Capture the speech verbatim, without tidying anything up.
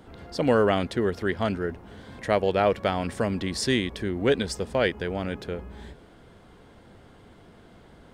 somewhere around two or three hundred, traveled outbound from D C to witness the fight. They wanted to